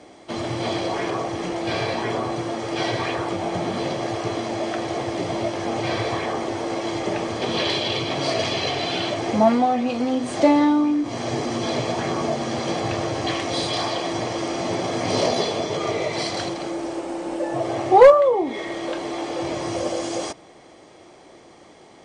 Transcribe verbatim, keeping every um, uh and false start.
One more hit needs down. Woo!